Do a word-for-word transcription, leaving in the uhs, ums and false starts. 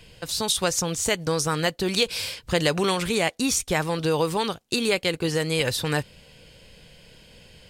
neuf cent soixante-sept dans un atelier près de la boulangerie à Isques avant de revendre il y a quelques années son affaire.